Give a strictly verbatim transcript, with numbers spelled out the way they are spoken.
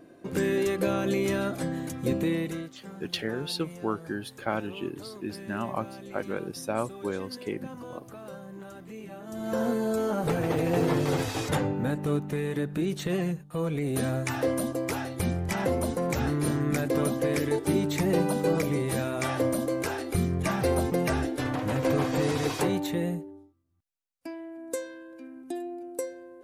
The Terrace of Workers Cottages is now occupied by the South Wales Caving Club.